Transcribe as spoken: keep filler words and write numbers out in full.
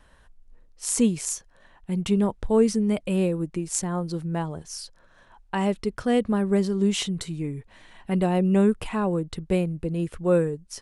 Cease, and do not poison the air with these sounds of malice. I have declared my resolution to you, and I am no coward to bend beneath words.